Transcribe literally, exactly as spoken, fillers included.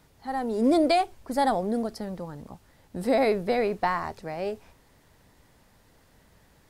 사람이 있는데 그 사람 없는 것처럼 행동하는 거. Very, very bad, right?